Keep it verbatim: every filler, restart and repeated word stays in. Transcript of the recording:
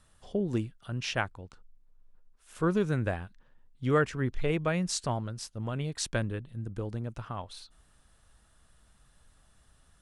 wholly unshackled. Further than that, you are to repay by installments the money expended in the building of the house.